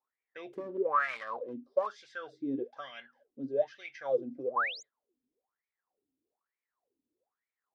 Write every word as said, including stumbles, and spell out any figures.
Baker Guano, a close associate of Tan, was eventually chosen for the role.